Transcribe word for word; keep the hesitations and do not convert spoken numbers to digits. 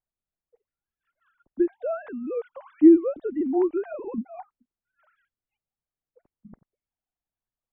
Bis dahin läuft noch viel weiter die Mosel herunter.